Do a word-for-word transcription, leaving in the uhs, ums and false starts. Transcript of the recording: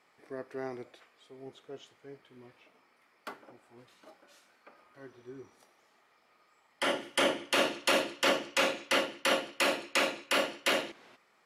wrapped around it so it won't scratch the paint too much, hopefully. Hard to do.